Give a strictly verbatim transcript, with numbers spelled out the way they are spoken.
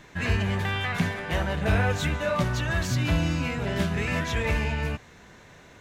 And it hurts you, don't you see you in between.